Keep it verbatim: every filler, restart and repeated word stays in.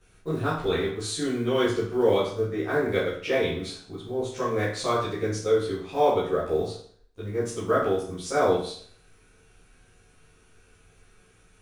Unhappily, it was soon noised abroad that the anger of James was more strongly excited against those who harboured rebels than against the rebels themselves.